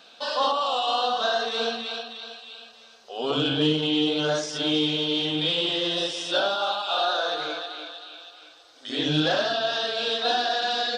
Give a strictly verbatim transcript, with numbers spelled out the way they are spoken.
قل بنسيم السحر بالله